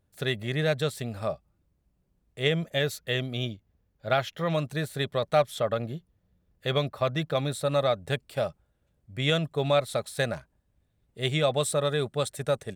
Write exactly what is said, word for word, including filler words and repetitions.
Shri Giriraj Singh, M S M E ରାଷ୍ଟ୍ରମନ୍ତ୍ରୀ ଶ୍ରୀ ପ୍ରତାପ ଷଡ଼ଙ୍ଗୀ ଏବଂ ଖଦି commissioner ଅଧ୍ୟକ୍ଷ ବିୟନ କୁମାର ସକ୍ସେନା ଏହି ଅବସରରେ ଉପସ୍ଥିତ ଥିଲେ ।